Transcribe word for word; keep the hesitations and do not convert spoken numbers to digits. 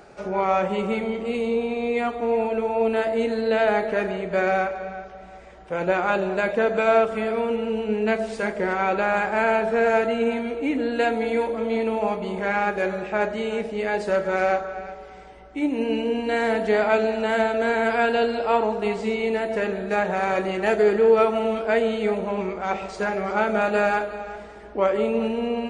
أفواههم إن يقولون إلا كذبا فلعلك باخع نفسك على آثارهم إن لم يؤمنوا بهذا الحديث أسفا إنا جعلنا ما على الأرض زينة لها لنبلوهم أيهم أحسن عملا وإن